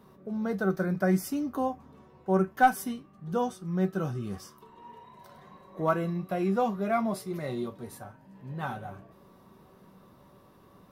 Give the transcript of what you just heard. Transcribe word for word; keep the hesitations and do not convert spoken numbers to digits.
un metro treinta y cinco por casi dos metros diez. cuarenta y dos gramos y medio pesa, nada.